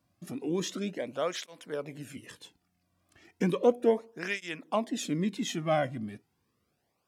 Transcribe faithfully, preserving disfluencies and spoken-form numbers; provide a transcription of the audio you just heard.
van Oostenrijk en Duitsland werden gevierd. In de optocht reed een antisemitische wagen met